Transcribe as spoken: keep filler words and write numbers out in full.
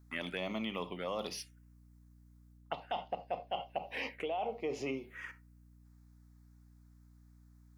Ni el D M ni los jugadores. Claro que sí.